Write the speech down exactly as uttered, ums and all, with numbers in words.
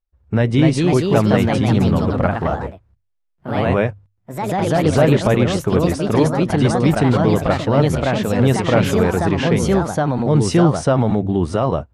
Надеюсь, Надеюсь хоть там найти немного, немного прохлады. В. В зале, зале парижского бистро действительно было прохладно, не спрашивая разрешения. Он сел в самом углу зала,